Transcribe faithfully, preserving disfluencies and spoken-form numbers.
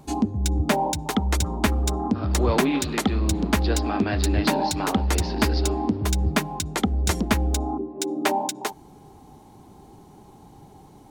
Uh, well, we usually do Just My Imagination and Smiling Faces as well.